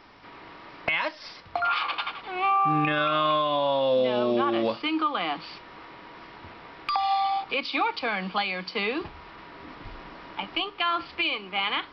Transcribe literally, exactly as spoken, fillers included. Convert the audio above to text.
S? No. No, not a single S. It's your turn, player two. I think I'll spin, Vanna.